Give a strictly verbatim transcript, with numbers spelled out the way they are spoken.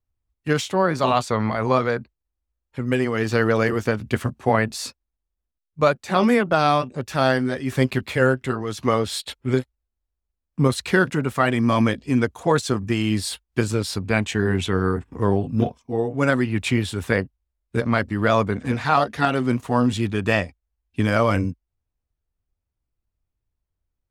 Your story is awesome. I love it. In many ways, I relate with it at different points. But tell me about a time that you think your character was most, the most character-defining moment in the course of these business adventures or, or, or whatever you choose to think that might be relevant, and how it kind of informs you today, you know, and